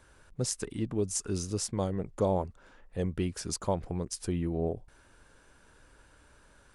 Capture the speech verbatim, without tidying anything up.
Mister Edwards is this moment gone, and begs his compliments to you all.